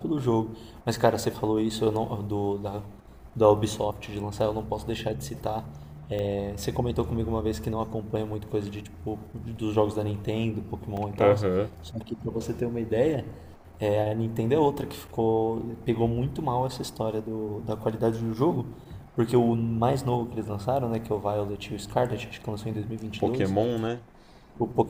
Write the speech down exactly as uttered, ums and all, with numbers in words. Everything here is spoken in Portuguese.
do jogo. Mas, cara, você falou isso eu não, do, da, da Ubisoft de lançar, eu não posso deixar de citar. É, você comentou comigo uma vez que não acompanha muito coisa de tipo dos jogos da Nintendo, Pokémon e tal. Uhum. Só que pra você ter uma ideia, é, a Nintendo é outra que ficou pegou muito mal essa história do, da qualidade do jogo, porque o mais novo que eles lançaram, né, que é o Violet e o Scarlet, acho que lançou em dois mil e vinte e dois. Pokémon, né? O Pokémon